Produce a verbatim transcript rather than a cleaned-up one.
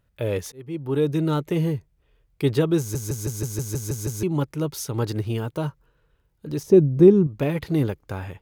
ऐसे भी बुरे दिन आते हैं कि जब इस मतलब समझ नहीं आता जिससे दिल बैठने लगता है।